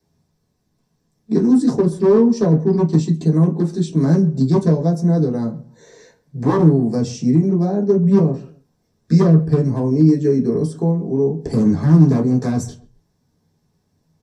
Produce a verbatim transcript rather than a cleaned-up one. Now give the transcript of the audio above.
یه روزی خسرو شاپور رو کشید کنار، گفتش من دیگه طاقت ندارم، برو و شیرین رو بردار بیار بیار پنهانی یه جایی درست کن، او رو پنهان در این قصر